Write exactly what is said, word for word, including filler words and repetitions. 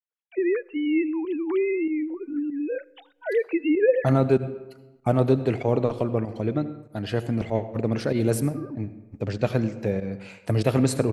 كرياتين والواي وحاجات كتيرة. انا ضد انا ضد الحوار ده قلبا وقالبا. انا شايف ان الحوار ده ملوش اي لازمه. انت مش داخل ت... انت مش داخل مستر